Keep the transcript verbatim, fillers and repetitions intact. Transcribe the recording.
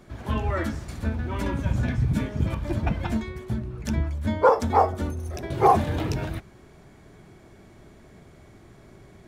Still works. No one says sexy face, so.